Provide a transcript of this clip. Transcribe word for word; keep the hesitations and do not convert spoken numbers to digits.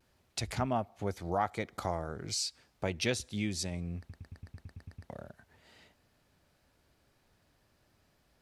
to come up with rocket cars by just using